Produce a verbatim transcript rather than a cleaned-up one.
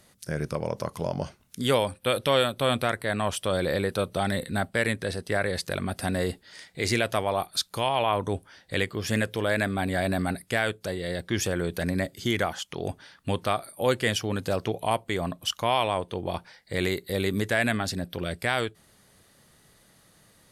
eri tavalla taklaamaan. Joo, toi, toi, on, toi on tärkeä nosto, eli, eli tota, niin nämä perinteiset järjestelmäthän ei, ei sillä tavalla skaalaudu, eli kun sinne tulee enemmän ja enemmän käyttäjiä ja kyselyitä, niin ne hidastuu, mutta oikein suunniteltu A P I on skaalautuva, eli, eli mitä enemmän sinne tulee käyttäjiä,